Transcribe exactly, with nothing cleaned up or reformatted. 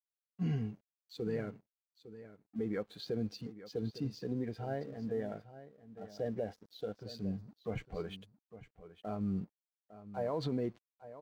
So they are so they are maybe up to seventy, seventy centimeters high, and they are uh, sandblasted surface and brush polished. Um, I also made